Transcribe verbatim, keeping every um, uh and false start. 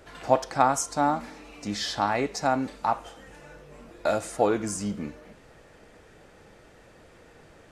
Podcaster, die scheitern ab äh, Folge sieben.